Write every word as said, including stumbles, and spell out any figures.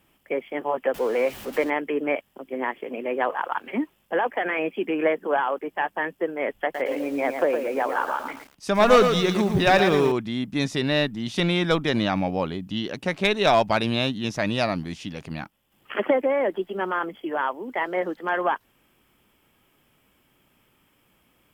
ကဲရှင်းဖို့အတွက်ကိုလည်းဟိုသင်တန်းပေးမဲ့ပညာရှင်တွေလည်းရောက်လာပါမယ်ဘယ်လောက်ခံနိုင်ရှိသေးလဲဆိုတာကိုတခြားဆန်းစစ်မဲ့ special engineer ဖွဲ့လည်းရောက်လာပါမယ်ဆရာမတို့ဒီအခုဖျားတွေကိုဒီပြင်ဆင်တဲ့ဒီရှင်းလေးလုပ်တဲ့နေရာမှာပေါ့လေဒီအခက်ခဲတွေရောဗားတွေများရင်ဆိုင်နေရတာမျိုးရှိလဲခင်ဗျအခက်ခဲကြီးကြီးမားမားမရှိပါဘူးဒါပေမဲ့ဟိုကျမတို့က